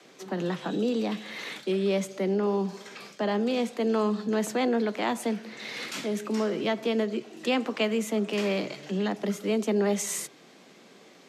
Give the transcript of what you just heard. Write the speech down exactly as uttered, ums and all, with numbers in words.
Para la familia. Y este no, para mí este no, no es bueno lo que hacen. Es como ya tiene tiempo que dicen que la presidencia no es